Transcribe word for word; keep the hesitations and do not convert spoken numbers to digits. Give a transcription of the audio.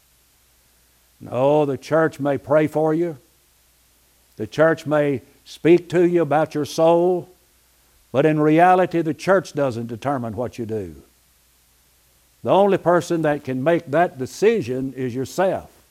No, the church may pray for you. The church may speak to you about your soul. But in reality, the church doesn't determine what you do. The only person that can make that decision is yourself.